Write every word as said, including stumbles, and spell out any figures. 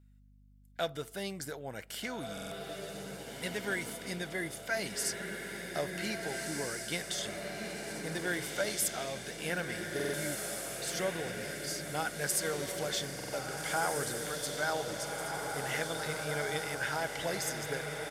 of the things that want to kill you in the very in the very face of people who are against you, in the very face of the enemy that you struggle against, not necessarily flesh and blood, but powers and principalities in heavenly, you know, in, in high places that